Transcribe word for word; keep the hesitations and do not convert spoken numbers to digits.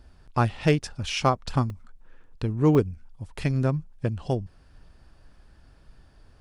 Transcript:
I hate a sharp tongue, the ruin of kingdom and home.